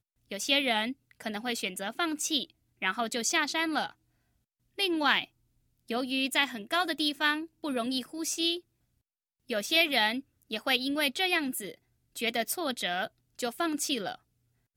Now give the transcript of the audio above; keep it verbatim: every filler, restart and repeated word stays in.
有些人可能会选择放弃，然后就下山了。另外，由于在很高的地方不容易呼吸，有些人也会因为这样子觉得挫折，就放弃了。